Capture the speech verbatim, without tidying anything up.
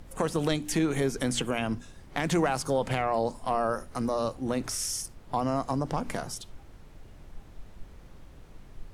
Of course, the link to his Instagram and to Rascal Apparel are on the links on a, on the podcast.